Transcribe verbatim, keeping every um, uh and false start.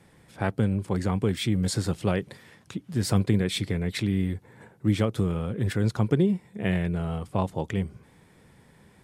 happen. For example, if she misses a flight, there's something that she can actually reach out to an insurance company and uh, file for a claim.